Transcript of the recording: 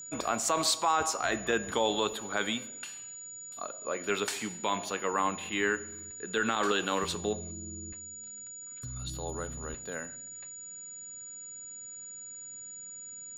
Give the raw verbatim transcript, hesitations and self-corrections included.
On some spots, I did go a little too heavy. Uh, like there's a few bumps like around here. They're not really noticeable. That's the old rifle right there.